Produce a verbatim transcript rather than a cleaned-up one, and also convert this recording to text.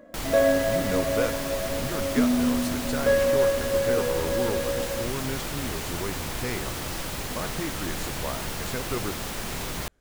You know better. Your gut knows that time is short to prepare for a world that is four missed meals away from chaos. My Patriot Supply has helped over...